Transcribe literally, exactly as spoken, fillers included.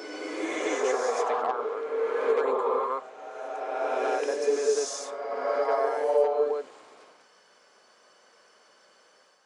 futuristic armor. Pretty cool, huh? Uh, let's move this guy forward.